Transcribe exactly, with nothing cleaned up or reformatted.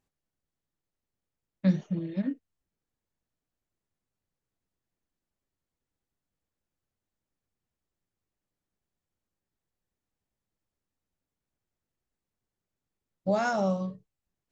Ujú. Wow.